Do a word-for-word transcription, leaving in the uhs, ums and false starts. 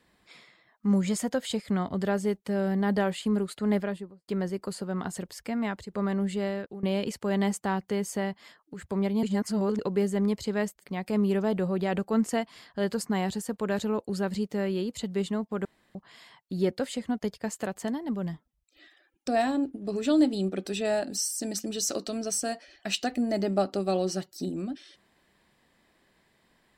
Může se to všechno odrazit na dalším růstu nevraživosti mezi Kosovem a Srbskem? Já připomenu, že Unie i Spojené státy se už poměrně shodly obě země přivést k nějaké mírové dohodě a dokonce letos na jaře se podařilo uzavřít její předběžnou podobu. Je to všechno teďka ztracené nebo ne? To já bohužel nevím, protože si myslím, že se o tom zase až tak nedebatovalo zatím.